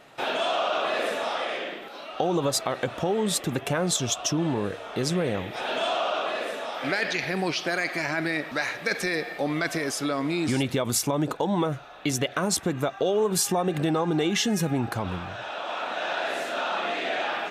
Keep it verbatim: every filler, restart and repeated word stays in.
All of us are opposed to the cancerous tumor, Israel. Unity of Islamic Ummah is the aspect that all of Islamic denominations have in common.